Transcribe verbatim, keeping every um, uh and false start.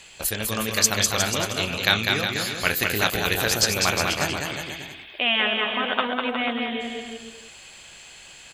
La situación económica está mejorando, en cambio, parece que la pobreza está siendo más radical. Eh, a lo mejor a un nivel